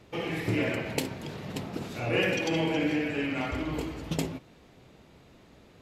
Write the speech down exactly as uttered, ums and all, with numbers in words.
Cristiano, saber cómo pendiente de una cruz